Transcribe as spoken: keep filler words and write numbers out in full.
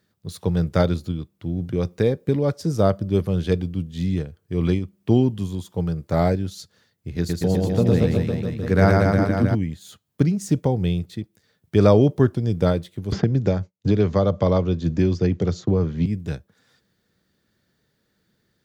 nos comentários do YouTube ou até pelo WhatsApp do Evangelho do Dia. Eu leio todos os comentários e respondo também. Grato a tudo isso, principalmente pela oportunidade que você me dá de levar a palavra de Deus aí para a sua vida.